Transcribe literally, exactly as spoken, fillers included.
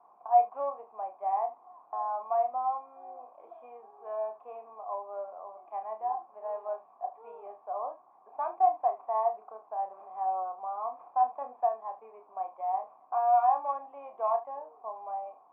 I grew with my dad. Uh, my mom, she's uh, came over over Canada when I was uh, three years old. Sometimes I'm sad because I don't have a mom. Sometimes I'm happy with my dad. Uh, I'm only daughter for my